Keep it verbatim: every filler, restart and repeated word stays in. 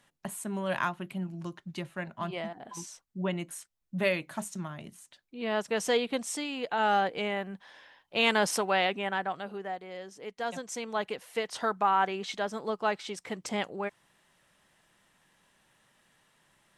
a similar outfit can look different on yes. people when it's very customized. Yeah, I was gonna say you can see uh in Anna Sawai, again, I don't know who that is. It doesn't yeah. seem like it fits her body. She doesn't look like she's content wearing